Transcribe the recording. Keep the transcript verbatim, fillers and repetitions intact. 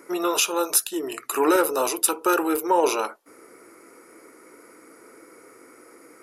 nonszalanckimi. Królewna rzuca perły w morze.